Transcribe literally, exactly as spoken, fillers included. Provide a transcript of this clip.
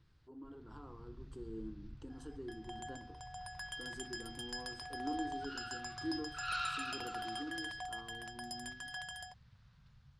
Algo más relajado, algo que, que no se te dificulte tanto. Entonces, digamos, el lunes hice con cien kilos, cinco repeticiones a un